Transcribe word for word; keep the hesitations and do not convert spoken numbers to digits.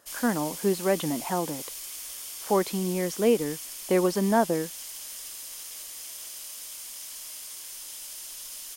colonel whose regiment held it. Fourteen years later, there was another